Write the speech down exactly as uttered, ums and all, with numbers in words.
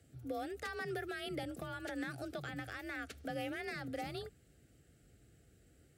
Bon, taman bermain dan kolam renang untuk anak-anak. Bagaimana, berani?